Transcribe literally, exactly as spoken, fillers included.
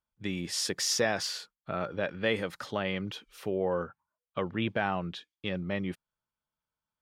the success uh, that they have claimed for a rebound in manufacturing